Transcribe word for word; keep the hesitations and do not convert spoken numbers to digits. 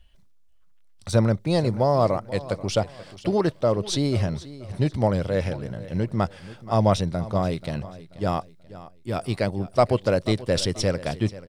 semmoinen pieni vaara, että kun sä tuudittaudut siihen, että nyt mä olin rehellinen ja nyt mä avasin tämän kaiken ja, ja ikään kuin taputtelet itseäsi siitä selkää, että nyt,